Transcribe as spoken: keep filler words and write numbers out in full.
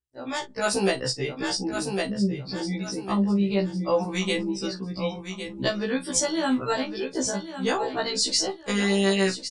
Det var, mand, det var sådan en mandagsdag. Det var sådan, det var sådan en mandagsdag. Og på weekenden. Og på weekenden, så skulle vi lige. Jamen, vil du ikke fortælle lidt om, hvordan gik det så? Jo. Var det en succes? Øh,